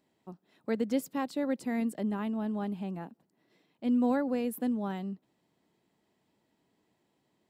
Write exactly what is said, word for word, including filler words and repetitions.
where the dispatcher returns a nine one one hang-up. In more ways than one,